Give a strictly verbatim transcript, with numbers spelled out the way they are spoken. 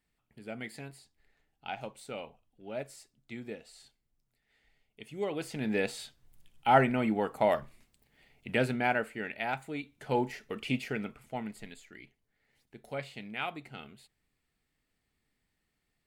Does that make sense? I hope so. Let's do this. If you are listening to this, I already know you work hard. It doesn't matter if you're an athlete, coach, or teacher in the performance industry. The question now becomes,